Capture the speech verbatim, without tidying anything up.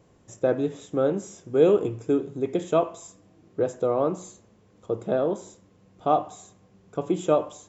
establishments will include liquor shops restaurants hotels pubs coffee shops